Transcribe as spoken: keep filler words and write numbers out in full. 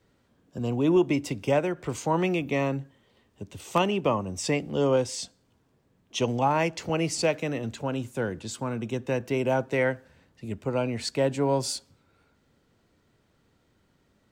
And then we will be together performing again at the Funny Bone in Saint Louis, July twenty-second and twenty-third. Just wanted to get that date out there so you can put it on your schedules.